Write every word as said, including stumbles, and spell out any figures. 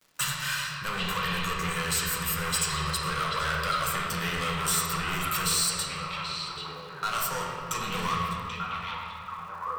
No, in a good rehearsal for the first team, let's put it that way. I think Danilo was the weakest, and I thought Gundogan